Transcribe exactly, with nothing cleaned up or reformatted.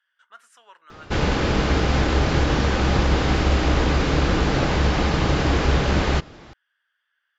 ما تتصور انه هذا